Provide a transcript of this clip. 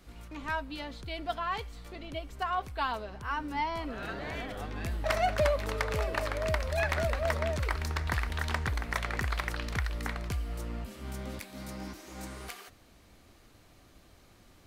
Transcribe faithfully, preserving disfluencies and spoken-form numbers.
Herr, wir stehen bereit für die nächste Aufgabe. Amen. Amen. Amen.